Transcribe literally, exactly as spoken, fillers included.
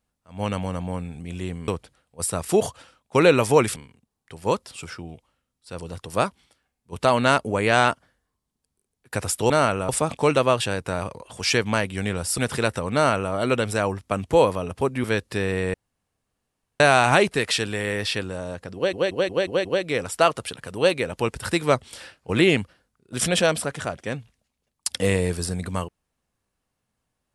המון המון המון מילים. הוא עשה הפוך, כולל לבוא לפעמים טובות, אני חושב שהוא עושה עבודה טובה. באותה עונה הוא היה קטסטרופה על ההופעה, כל דבר שאתה חושב מה הגיוני לעשות. תחילת העונה, אני לא יודע אם זה היה אולפן פה, אבל הפודיו ואת... זה ההייטק של, של הכדורגל, הסטארט-אפ של הכדורגל, הפועל פתח תקווה, עולים, לפני שהיה משחק אחד, כן? וזה נגמר.